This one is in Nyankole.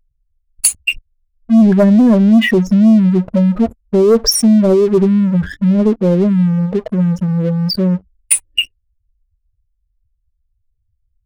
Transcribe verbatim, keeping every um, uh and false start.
Omu Uganda harimu enshozi nyingi kwonka ey'okusingayo obulungi niyo eri omu mwanya gw'okubanza Rwenzori.